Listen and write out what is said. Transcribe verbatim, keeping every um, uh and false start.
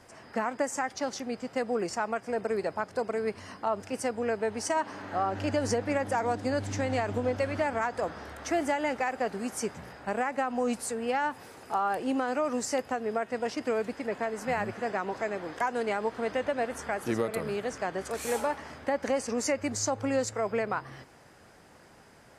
გარდა სარჩელში მითითებული სამართლებრივი და ფაქტობრივი მტკიცებულებებისა, კიდევ ზეპირად წარმოადგინოთ ჩვენი არგუმენტები და რატომ. ჩვენ ძალიან კარგად ვიცით, რა გამოიწვია იმან, რომ რუსეთთან მიმართებაში დროებითი მექანიზმი არ იქნა გამოყენებული. კანონი ამოქმედა და მერე ცხრა წლის მერე მიიღეს გადაწყვეტილება და დღეს რუსეთი მსოფლიოს პრობლემა.